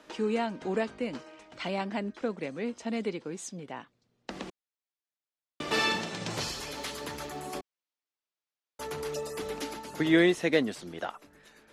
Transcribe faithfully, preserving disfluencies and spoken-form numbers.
교양, 오락 등 다양한 프로그램을 전해드리고 있습니다. 브이오에이 세계 뉴스입니다.